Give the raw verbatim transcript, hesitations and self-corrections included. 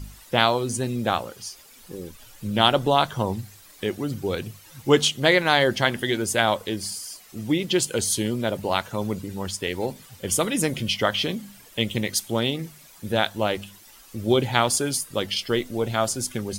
thousand dollars. Mm. Not a block home. It was wood, which Megan and I are trying to figure this out. Is we just assume that a block home would be more stable. If somebody's in construction and can explain that like wood houses, like straight wood houses can